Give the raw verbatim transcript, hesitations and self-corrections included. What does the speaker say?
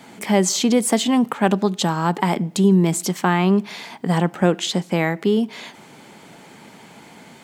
because she did such an incredible job at demystifying that approach to therapy.